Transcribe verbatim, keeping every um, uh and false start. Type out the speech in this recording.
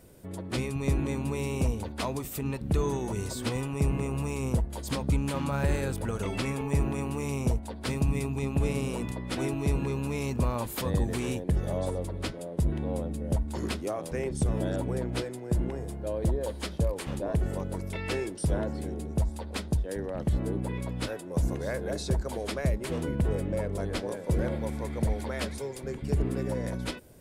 Win, win, win, win. All we finna do is win, win, win, win. Smoking on my L's, blow the win, win, win, win. Win, win, win, win. Win, win, win, win. Motherfucker, we. It's all over the dog. Keep going, bro. Y'all theme song is win, win, win, win. Oh yeah, for sure. That fuck is the theme song. J-Rock stupid. That motherfucker, that, that shit come on mad. You know we doing mad like yeah, a motherfucker. Yeah. That motherfucker come on mad as soon as a nigga kick a nigga ass.